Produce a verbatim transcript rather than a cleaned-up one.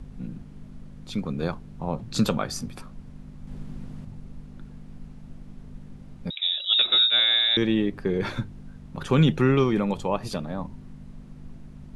음, 친구인데요. 어, 진짜 맛있습니다. 들이 그 막 조니 블루 이런 거 좋아하시잖아요.